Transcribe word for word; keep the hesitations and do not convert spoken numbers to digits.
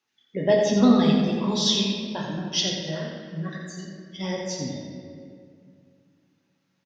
Le bâtiment a été conçu par Nokshatra Marty Raatinen.